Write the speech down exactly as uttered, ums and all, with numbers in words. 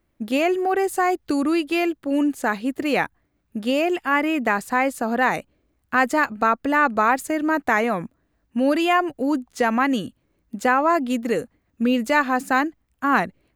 ᱜᱮᱞᱢᱚᱲᱮ ᱥᱟᱭ ᱛᱩᱨᱩᱭ ᱜᱮᱞ ᱯᱩᱱ ᱥᱟᱹᱦᱤᱛ ᱨᱮᱭᱟᱜ ᱜᱮᱞ ᱟᱨᱮ ᱫᱟᱥᱟᱭᱼᱥᱚᱦᱨᱟᱭ ᱟᱡᱟᱜ ᱵᱟᱯᱞᱟ ᱵᱟᱨ ᱥᱮᱨᱢᱟ ᱛᱟᱭᱚᱢ, ᱢᱚᱨᱤᱭᱚᱢᱼᱩᱡᱽᱼᱡᱟᱢᱟᱱᱤ ᱡᱟᱣᱟ ᱜᱤᱫᱽᱨᱟᱹ ᱢᱤᱨᱡᱟ ᱦᱟᱥᱟᱱ ᱟᱨ